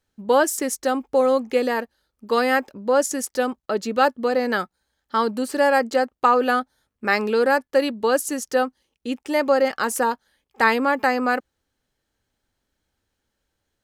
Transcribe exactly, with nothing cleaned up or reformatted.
बस system पळोवंक गेल्यार गोंयांत बस सिस्टम अजिबात बरें ना हांव दुसऱ्या राज्यांत पावलां मँगलोरांत तरी बस सिस्टम इतलें बरें आसा टायमा टायमार